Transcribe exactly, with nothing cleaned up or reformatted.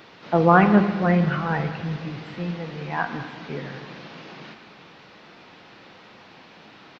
A line of flame high can be seen in the atmosphere.